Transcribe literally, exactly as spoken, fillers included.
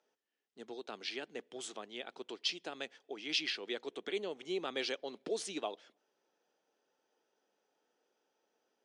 Nebolo tam žiadne pozvanie, ako to čítame o Ježišovi, ako to pri ňom vnímame, že on pozýval.